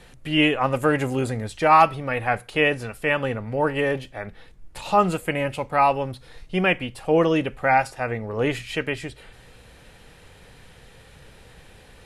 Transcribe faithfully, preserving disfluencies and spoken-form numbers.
be on the verge of losing his job. He might have kids and a family and a mortgage and tons of financial problems. He might be totally depressed, having relationship issues.